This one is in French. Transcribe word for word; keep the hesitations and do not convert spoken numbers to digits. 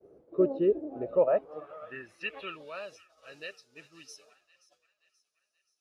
Côtier, mais correct, des ételoises, Annette m'éblouissait.